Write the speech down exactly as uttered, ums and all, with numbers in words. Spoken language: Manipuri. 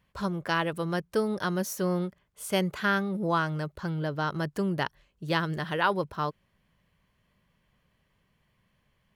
ꯐꯝ ꯀꯥꯔꯕ ꯃꯇꯨꯡ ꯑꯃꯁꯨꯡ ꯁꯦꯟꯊꯥꯡ ꯋꯥꯡꯅ ꯐꯪꯂꯕ ꯃꯇꯨꯡꯗ ꯌꯥꯝꯅ ꯍꯔꯥꯎꯕ ꯐꯥꯎꯈꯤ ꯫